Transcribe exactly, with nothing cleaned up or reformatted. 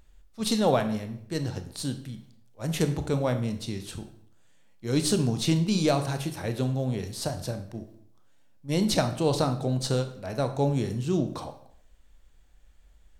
父亲的晚年变得很自闭，完全不跟外面接触。有一次母亲力邀他去台中公园散散步，勉强坐上公车来到公园入口。